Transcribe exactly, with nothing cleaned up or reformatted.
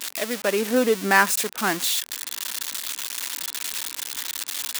Everybody hooted Master Punch.